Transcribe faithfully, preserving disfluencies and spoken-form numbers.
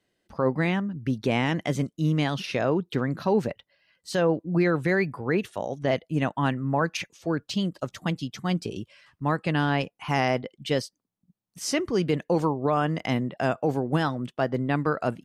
program began as an email show during COVID. So we're very grateful that, you know, on March fourteenth of twenty twenty, Mark and I had just simply been overrun and uh, overwhelmed by the number of